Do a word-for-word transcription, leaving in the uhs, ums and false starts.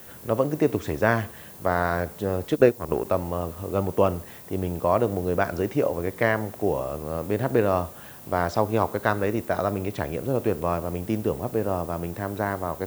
nó vẫn cứ tiếp tục xảy ra. Và trước đây khoảng độ tầm gần một tuần thì mình có được một người bạn giới thiệu về cái cam của bên hát bê rờ. Và sau khi học cái cam đấy thì tạo ra mình cái trải nghiệm rất là tuyệt vời, và mình tin tưởng hát bê rờ và mình tham gia vào cái